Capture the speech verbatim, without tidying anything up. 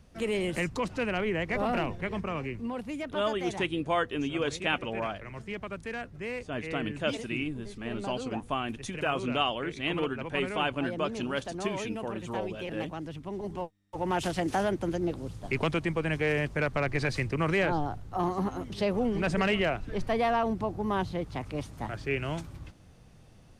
¿Crees? El coste de la vida, ¿eh? ¿Qué ha comprado? ¿Qué ha comprado aquí? Morcilla patatera. Well, he was taking part in the U S Capitol riot. Besides time in custody, this man has also been fined two thousand dollars and ordered to pay five hundred bucks in restitution for his role that day. Cuando se ponga un poco más asentado, entonces me gusta. ¿Y cuánto tiempo tiene que esperar para que se asiente? ¿Unos días? Uh, uh, según. ¿Una semanilla? Esta ya va un poco más hecha que esta. Así, ¿no?